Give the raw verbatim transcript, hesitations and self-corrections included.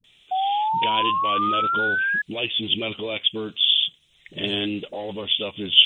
guided by medical, licensed medical experts, and all of our stuff is